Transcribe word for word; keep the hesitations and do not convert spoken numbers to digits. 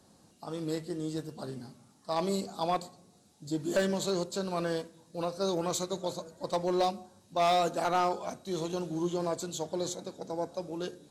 আমি মেয়েকে নিয়ে যেতে পারি না। তা আমি আমার যে বিআই মশাই হচ্ছেন মানে ওনার সাথে ওনার সাথে কথা কথা বললাম, বা যারা আত্মীয় স্বজন গুরুজন আছেন সকলের সাথে কথাবার্তা বলে